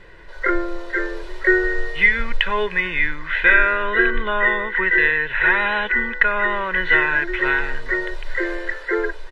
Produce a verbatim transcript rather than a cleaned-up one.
You told me you fell in love with it, hadn't gone as I planned.